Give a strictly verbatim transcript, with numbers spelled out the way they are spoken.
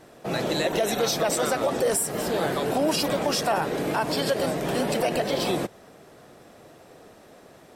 É que as investigações aconteçam. Custe o que custar. Atinja quem tiver que atingir.